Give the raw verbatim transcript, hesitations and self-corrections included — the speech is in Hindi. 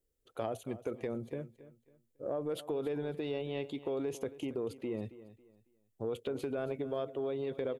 खास मित्र थे उनसे। तो अब बस कॉलेज में तो यही है कि कॉलेज तक की दोस्ती है, हॉस्टल से जाने के बाद तो वही है, फिर